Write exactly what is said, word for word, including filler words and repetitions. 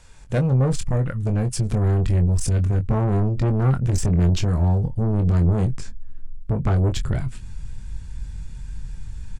Then the most part of the Knights of the Round Table said that Balin did not this adventure all only by might, but by witchcraft.